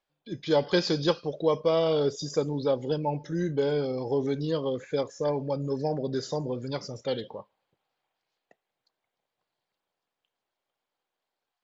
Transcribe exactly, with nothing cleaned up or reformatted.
Et puis après, se dire pourquoi pas, euh, si ça nous a vraiment plu, ben, euh, revenir euh, faire ça au mois de novembre, décembre, venir s'installer, quoi.